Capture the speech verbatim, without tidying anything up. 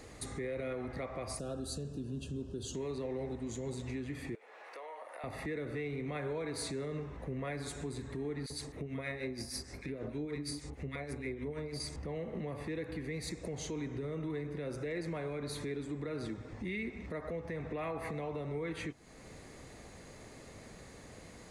espera ultrapassar os cento e vinte mil pessoas ao longo dos onze dias de feira. A feira vem maior esse ano, com mais expositores, com mais criadores, com mais leilões. Então, uma feira que vem se consolidando entre as dez maiores feiras do Brasil. E, para contemplar o final da noite,